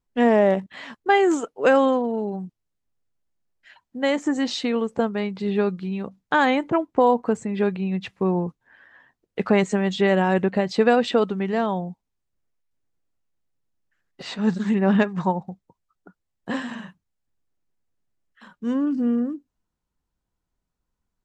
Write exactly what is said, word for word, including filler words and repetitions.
É, mas eu nesses estilos também de joguinho, ah, entra um pouco assim, joguinho tipo conhecimento geral, educativo é o Show do Milhão. Show do Milhão é bom. Uhum.